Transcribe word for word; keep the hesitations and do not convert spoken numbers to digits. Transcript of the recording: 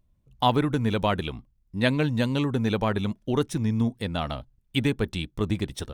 അവരുടെ നിലപാടിലും ഞങ്ങൾ ഞങ്ങളുടെ നിലപാടിലും ഉറച്ചു നിന്നു എന്നാണ് ഇതേപ്പറ്റി പ്രതികരിച്ചത്